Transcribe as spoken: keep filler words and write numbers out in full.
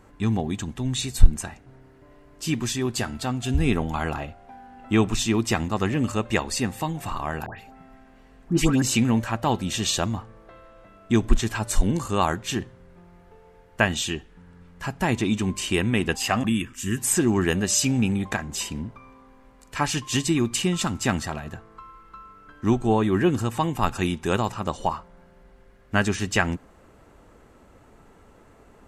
有某一种东西存在，既不是由讲章之内容而来，又不是由讲到的任何表现方法而来，既不能形容它到底是什么，又不知它从何而至，但是它带着一种甜美的强力，直刺入人的心灵与感情。它是直接由天上降下来的。如果有任何方法可以得到它的话，那就是讲